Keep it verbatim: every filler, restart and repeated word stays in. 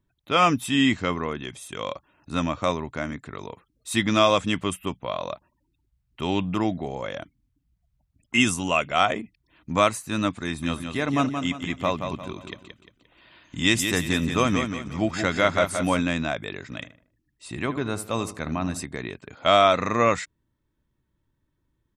Там тихо вроде все, замахал руками Крылов. Сигналов не поступало. Тут другое. «Излагай», — барственно произнес Герман и припал к бутылке. «Есть один домик в двух шагах от Смольной набережной». Серега достал из кармана сигареты. «Хорош!»